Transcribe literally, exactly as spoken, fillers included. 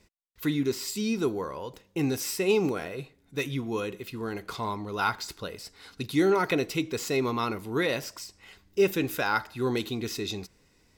for you to see the world in the same way that you would if you were in a calm, relaxed place. Like, you're not going to take the same amount of risks if, in fact, you're making decisions